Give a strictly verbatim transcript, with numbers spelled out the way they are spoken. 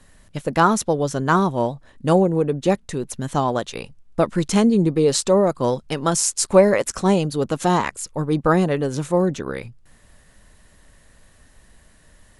If the Gospel was a novel, no one would object to its mythology. But pretending to be historical, it must square its claims with the facts or be branded as a forgery.